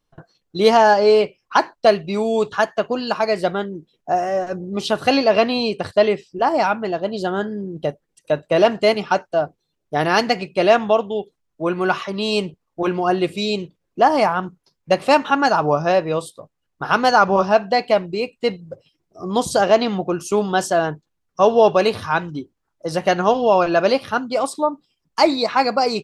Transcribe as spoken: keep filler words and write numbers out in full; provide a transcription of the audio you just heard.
ليها ايه، حتى البيوت، حتى كل حاجه زمان. آه، مش هتخلي الاغاني تختلف؟ لا يا عم، الاغاني زمان كانت كانت كلام تاني حتى. يعني عندك الكلام برضو، والملحنين والمؤلفين. لا يا عم، ده كفايه محمد عبد الوهاب يا اسطى. محمد عبد الوهاب ده كان بيكتب نص اغاني ام كلثوم مثلا، هو وبليغ حمدي. اذا كان هو ولا بليغ حمدي اصلا، اي حاجه بقى